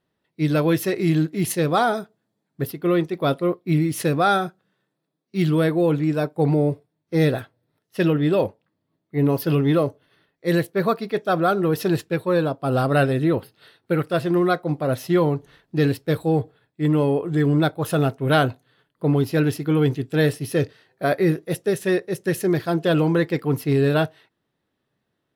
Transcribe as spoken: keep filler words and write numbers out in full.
Y luego dice, y, y se va, versículo veinticuatro, y se va y luego olvida cómo era. Se le olvidó. Y no se le olvidó. El espejo aquí que está hablando es el espejo de la palabra de Dios. Pero está haciendo una comparación del espejo y no de una cosa natural. Como decía el versículo veintitrés, dice, este es, este es semejante al hombre que considera